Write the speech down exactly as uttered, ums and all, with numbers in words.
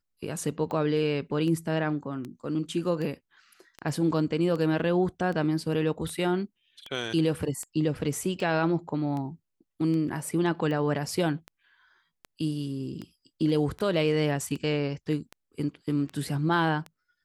hace poco hablé por Instagram con, con un chico que hace un contenido que me re gusta, también sobre locución, Sí. y le ofrecí, y le ofrecí que hagamos como un, así una colaboración. Y, y le gustó la idea, así que estoy entusiasmada